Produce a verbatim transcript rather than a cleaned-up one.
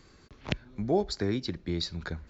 боб строитель песенка